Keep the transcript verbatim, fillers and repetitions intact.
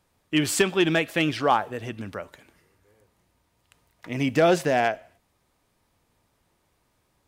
It was simply to make things right that had been broken. And he does that